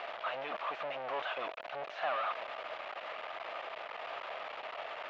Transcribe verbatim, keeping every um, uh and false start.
I look with mingled hope and terror.